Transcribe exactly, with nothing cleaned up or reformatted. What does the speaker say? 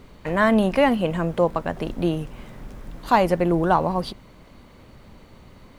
หน้านี้ก็ยังเห็นทำตัวปกติดีใครจะไปรู้หรอว่าเขาคิด